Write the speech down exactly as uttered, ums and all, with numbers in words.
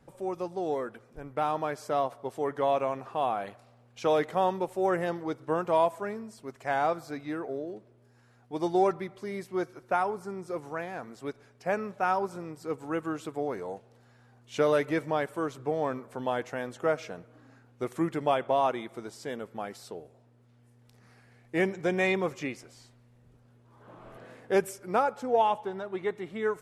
before the Lord and bow myself before God on high? Shall I come before him with burnt offerings, with calves a year old? Will the Lord be pleased with thousands of rams, with ten thousands of rivers of oil? Shall I give my firstborn for my transgression, the fruit of my body for the sin of my soul? In the name of Jesus. It's not too often that we get to hear